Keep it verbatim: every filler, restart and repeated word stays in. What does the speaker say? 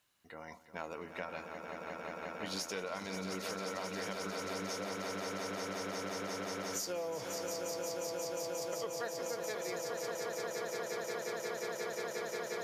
going now that we've got it. We just did it. I'm in the mood for another Audrey Hepburn. So, so